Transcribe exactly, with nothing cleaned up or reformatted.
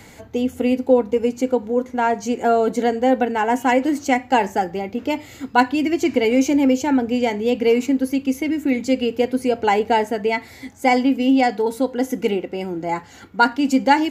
ਤੇ ਫਰੀਦਕੋਟ ਦੇ ਵਿੱਚ, ਕਪੂਰਥਲਾ, ਜਲੰਧਰ, ਬਰਨਾਲਾ ਸਾਰੇ ਤੁਸੀਂ ਚੈੱਕ ਕਰ ਸਕਦੇ ਆ। ਠੀਕ ਹੈ, ਬਾਕੀ ਇਹਦੇ ਵਿੱਚ ਗ੍ਰੈਜੂਏਸ਼ਨ ਹਮੇਸ਼ਾ ਮੰਗੀ ਜਾਂਦੀ ਹੈ। ਗ੍ਰੈਜੂਏਸ਼ਨ ਤੁਸੀਂ ਕਿਸੇ ਵੀ ਫੀਲਡ 'ਚ ਕੀਤੀ ਆ ਤੁਸੀਂ ਅਪਲਾਈ ਕਰ ਸਕਦੇ ਆ। ਸੈਲਰੀ ਵੀਹ ਹਜ਼ਾਰ ਦੋ ਸੌ ਪਲੱਸ ਗ੍ਰੇਡ ਪੇ ਹੁੰਦਾ ਆ। ਬਾਕੀ ਜਿੱਦਾਂ ਹੀ